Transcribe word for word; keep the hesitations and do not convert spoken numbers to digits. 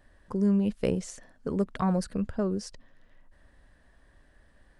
gloomy face that looked almost composed.